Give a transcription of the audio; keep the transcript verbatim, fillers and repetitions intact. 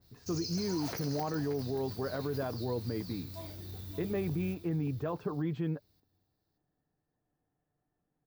so that you can water your world wherever that world may be. It may be in the Delta region